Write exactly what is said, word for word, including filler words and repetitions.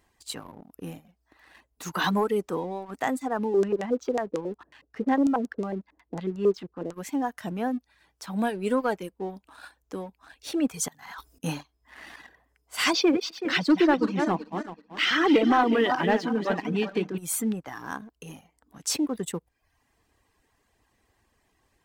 그죠. 예. 누가 뭐래도 딴 사람은 오해를 할지라도 그 사람만큼은 나를 이해해 줄 거라고 생각하면 정말 위로가 되고 또 힘이 되잖아요. 예. 사실 가족이라고 해서 다 내 마음을 알아주는 건 아닐 때도 있습니다. 예. 뭐 친구도 좋고